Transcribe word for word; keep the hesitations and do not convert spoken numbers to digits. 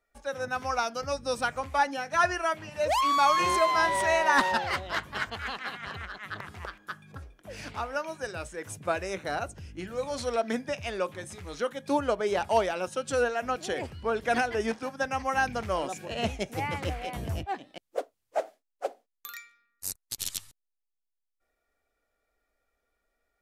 de Enamorándonos nos acompaña Gaby Ramírez y Mauricio Mancera. Hablamos de las exparejas y luego solamente enloquecimos. Yo que tú lo veía hoy a las ocho de la noche por el canal de YouTube de Enamorándonos. Véanlo, véanlo.